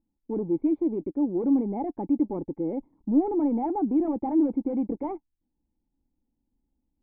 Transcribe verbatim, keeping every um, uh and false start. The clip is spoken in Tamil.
ஒரு விசேஷ வீட்டுக்கு ஒரு மணி நேரம் கட்டிட்டு போறதுக்கு மூணு மணி நேரமா பீரோவை திறந்து வச்சு தேடிட்டு இருக்க.